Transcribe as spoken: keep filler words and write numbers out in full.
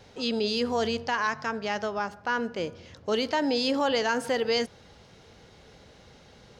Y mi hijo ahorita ha cambiado bastante. Ahorita a mi hijo le dan cerveza.